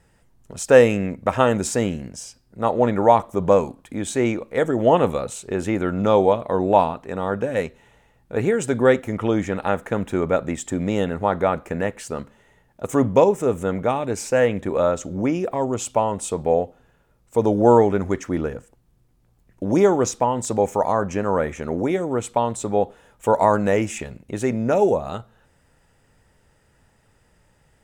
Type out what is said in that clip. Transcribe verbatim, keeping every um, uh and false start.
staying behind the scenes, not wanting to rock the boat. You see, every one of us is either Noah or Lot in our day. But here's the great conclusion I've come to about these two men and why God connects them. Through both of them, God is saying to us, we are responsible for the world in which we live. We are responsible for our generation. We are responsible for our nation. You see, Noah